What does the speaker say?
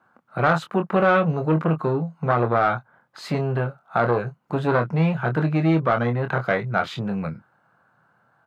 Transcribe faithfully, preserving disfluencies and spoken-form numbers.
राजपुतफोरा मुगलफोरखौ मालवा, सिन्ध आरो गुजरातनि हादोरगिरि बानायनो थाखाय नारसिनदोंमोन।